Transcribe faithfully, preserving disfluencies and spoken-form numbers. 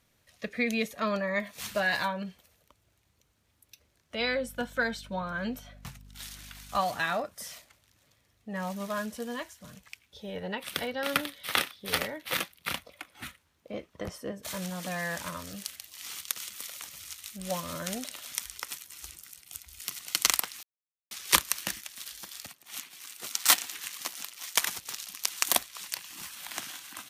the previous owner, but um, there's the first wand all out. Now I'll move on to the next one. Okay, the next item here, it this is another um, wand.